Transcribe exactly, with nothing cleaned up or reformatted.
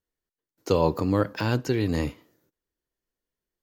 D'fhágfadh mar adar inné